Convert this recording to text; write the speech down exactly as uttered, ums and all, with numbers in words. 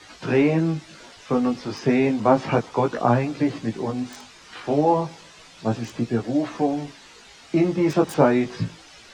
drehen, sondern zu sehen, was hat Gott eigentlich mit uns vor, was ist die Berufung in dieser Zeit,